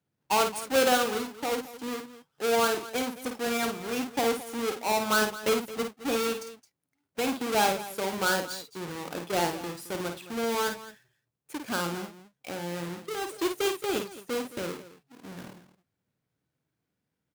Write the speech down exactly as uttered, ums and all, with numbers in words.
on Twitter, repost you on Instagram, repost you on my Facebook page. Thank you guys so much. You know, again, there's so much more to come. And, you know, just stay safe. Stay safe.